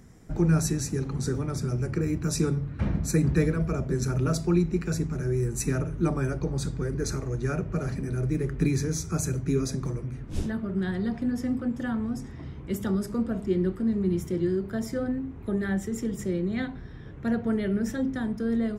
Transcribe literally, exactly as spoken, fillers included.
CONACES y el Consejo Nacional de Acreditación se integran para pensar las políticas y para evidenciar la manera como se pueden desarrollar para generar directrices asertivas en Colombia. La jornada en la que nos encontramos estamos compartiendo con el Ministerio de Educación, CONACES y el C N A para ponernos al tanto de la